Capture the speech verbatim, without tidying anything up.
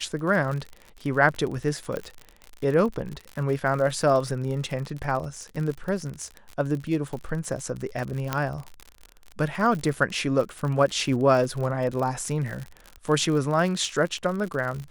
the ground, he rapped it with his foot. It opened, and we found ourselves in the enchanted palace, in the presence of the beautiful princess of the Ebony Isle. But how different she looked from what she was when I had last seen her, for she was lying stretched on the ground,